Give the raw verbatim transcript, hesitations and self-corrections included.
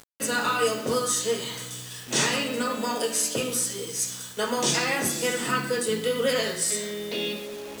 All your bullshit. Ain't no more excuses. No more asking, how could you do this?